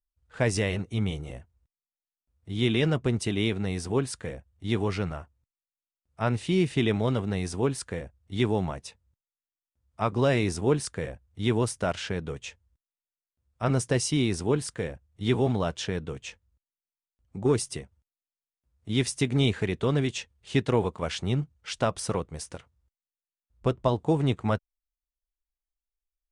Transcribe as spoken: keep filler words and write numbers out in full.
хозяин имения. Елена Пантелеевна Извольская, его жена. Анфия Филимоновна Извольская, его мать. Аглая Извольская, его старшая дочь. Анастасия Извольская, его младшая дочь. Гости. Евстигней Харитонович Хитрова-Квашнин, штабс-ротмистр. Подполковник Мат